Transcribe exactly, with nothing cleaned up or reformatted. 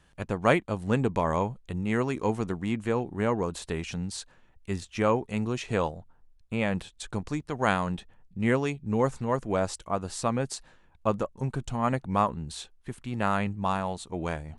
At the right of Lindaborough and nearly over the Reedville Railroad stations is Joe English Hill, and, to complete the round, nearly north-northwest are the summits of the Unkatonic Mountains, fifty-nine miles away.